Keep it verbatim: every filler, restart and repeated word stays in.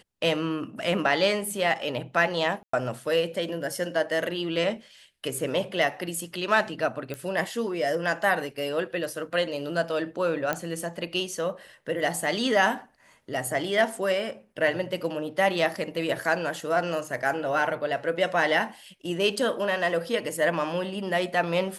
En, en Valencia, en España, cuando fue esta inundación tan terrible, que se mezcla crisis climática, porque fue una lluvia de una tarde que de golpe lo sorprende, inunda todo el pueblo, hace el desastre que hizo, pero la salida, la salida fue realmente comunitaria, gente viajando, ayudando, sacando barro con la propia pala, y de hecho una analogía que se arma muy linda ahí también